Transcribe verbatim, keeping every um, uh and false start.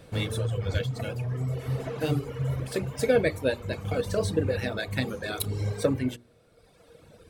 leave sort of organisations go through. Um, so, so going back to that, that post, tell us a bit about how that came about. Some things.